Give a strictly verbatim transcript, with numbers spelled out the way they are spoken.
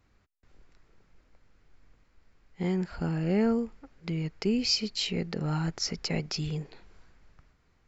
эн эйч эл две тысячи двадцать один